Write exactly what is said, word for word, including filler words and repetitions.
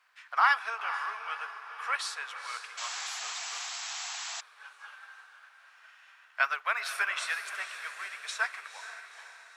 And I've heard a rumour that Chris is working on his first book. And that when he's finished it, he's thinking of reading a second one.